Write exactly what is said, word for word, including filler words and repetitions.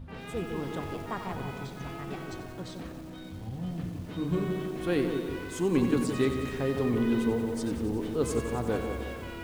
最多的重点，大概我们就是抓它两成二十行。哦，嗯哼，所以书名就直接开宗明义就说只读二十趴的